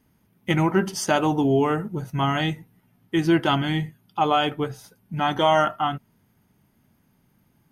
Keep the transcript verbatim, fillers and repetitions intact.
In order to settle the war with Mari, Isar-Damu allied with Nagar and